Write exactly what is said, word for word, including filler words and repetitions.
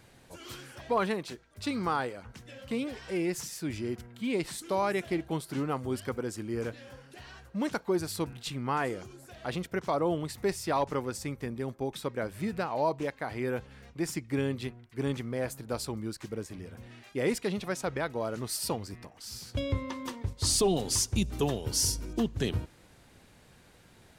Bom, gente, Tim Maia. Quem é esse sujeito? Que história que ele construiu na música brasileira? Muita coisa sobre Tim Maia. A gente preparou um especial para você entender um pouco sobre a vida, a obra e a carreira desse grande, grande mestre da soul music brasileira. E é isso que a gente vai saber agora no Sons e Tons. Sons e Tons. O tempo.